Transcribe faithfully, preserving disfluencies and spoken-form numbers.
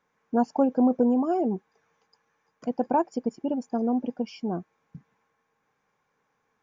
Насколько мы понимаем, эта практика теперь в основном прекращена.